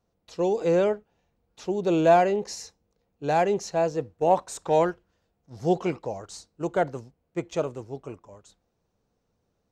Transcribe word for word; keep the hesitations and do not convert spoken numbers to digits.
throw air through the larynx. Larynx has a box called vocal cords. Look at the picture of the vocal cords.